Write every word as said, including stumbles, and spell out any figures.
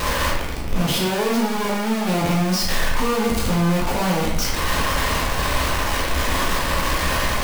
And heroes and lonely maidens who with them were quiet.